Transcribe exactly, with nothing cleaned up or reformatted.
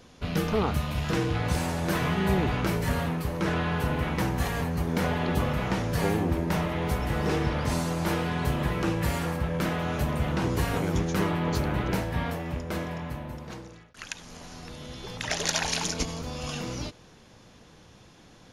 괜찮아.